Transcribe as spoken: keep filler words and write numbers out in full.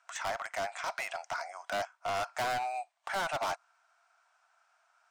ใช้บริการค้าปลีกต่างๆอยู่แต่การแพร่ระบาด